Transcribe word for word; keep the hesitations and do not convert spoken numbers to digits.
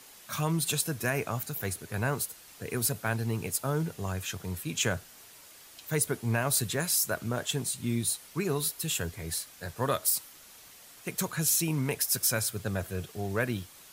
comes just a day after Facebook announced that it was abandoning its own live shopping feature. Facebook now suggests that merchants use Reels to showcase their products. TikTok has seen mixed success with the method already.